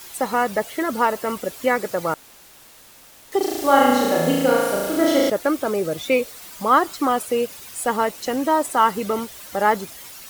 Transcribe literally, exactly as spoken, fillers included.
सः दक्षिणभारतं प्रत्यागतवान्। चत्वारिंशदधिकसप्तदशशतं तमे वर्षे मार्च् मासे सः चन्दा साहिबं पराजितवान्।